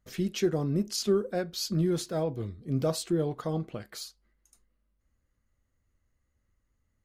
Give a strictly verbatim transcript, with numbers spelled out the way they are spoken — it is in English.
Featured on Nitzer Ebb's newest album, Industrial Complex.